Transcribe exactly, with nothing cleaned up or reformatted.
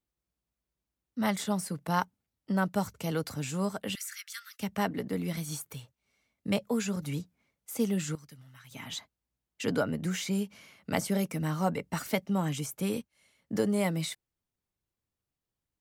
Malchance ou pas, n'importe quel autre jour, je serais bien incapable de lui résister. Mais aujourd'hui, c'est le jour de mon mariage. Je dois me doucher, m'assurer que ma robe est parfaitement ajustée, donner à mes cheveux